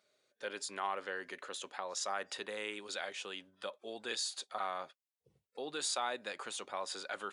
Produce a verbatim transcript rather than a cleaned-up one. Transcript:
that it's not a very good Crystal Palace side. Today was actually the oldest uh, oldest side that Crystal Palace has ever